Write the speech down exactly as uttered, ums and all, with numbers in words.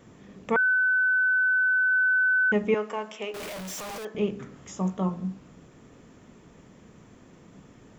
tapioca cake and salted egg sotong.